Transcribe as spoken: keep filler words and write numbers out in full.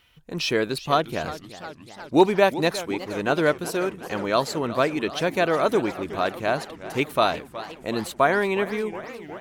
and share this podcast. We'll be back next week with another episode, and we also invite you to check out our other weekly podcast, Take Five, an inspiring interview